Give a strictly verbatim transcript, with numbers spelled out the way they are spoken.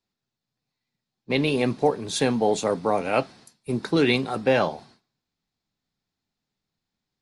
Many important symbols are brought up, including a bell.